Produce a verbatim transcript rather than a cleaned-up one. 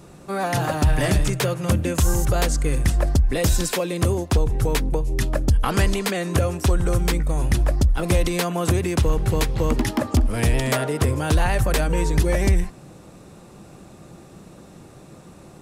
Plenty talk, no the full basket. Blessings falling, no pop, pop, pop. How many men don't follow me come? I'm getting almost with the pop, pop, pop. When I did take my life for the amazing way.